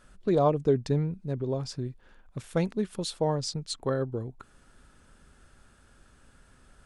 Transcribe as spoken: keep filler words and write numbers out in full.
out of their dim nebulosity, a faintly phosphorescent square broke.